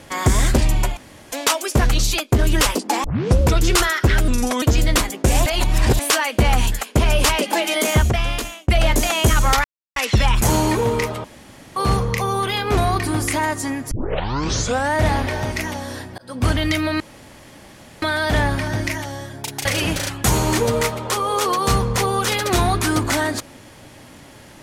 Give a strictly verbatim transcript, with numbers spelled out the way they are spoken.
Always talking shit, know you like that. 조지 마, 아무지는 않을게. Just like that. Hey, hey, pretty little thing. Say a thing, I'll be right back. 우, 우리 모두 사진 쏴라. 나도 그래 네 맘 말아. 우, 우리 모두 관심